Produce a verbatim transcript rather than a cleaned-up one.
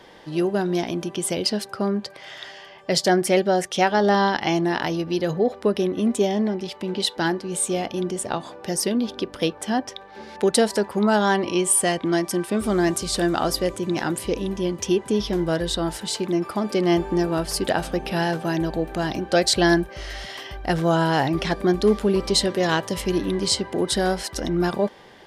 Yoga mehr in die Gesellschaft kommt. Er stammt selber aus Kerala, einer Ayurveda-Hochburg in Indien, und ich bin gespannt, wie sehr ihn das auch persönlich geprägt hat. Botschafter Kumaran ist seit neunzehnhundertfünfundneunzig schon im Auswärtigen Amt für Indien tätig und war da schon auf verschiedenen Kontinenten. Er war auf Südafrika, er war in Europa, in Deutschland. Er war in Kathmandu politischer Berater für die indische Botschaft, in Marokko.